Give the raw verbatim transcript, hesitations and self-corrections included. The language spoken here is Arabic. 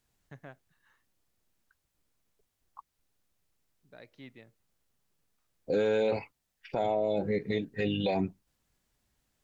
ده اكيد يعني. آه ف ال- ال-